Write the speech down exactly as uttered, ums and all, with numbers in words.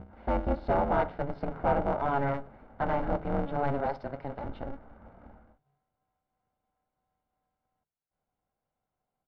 Thank you so much for this incredible honor, and I hope you enjoy the rest of the convention.